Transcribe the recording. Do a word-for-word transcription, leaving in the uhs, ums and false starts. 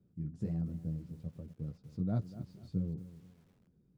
you examine things and stuff like this. So that's so